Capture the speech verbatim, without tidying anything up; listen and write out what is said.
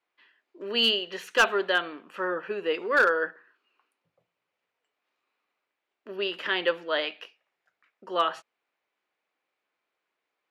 we discovered them for who they were, we kind of, like, glossed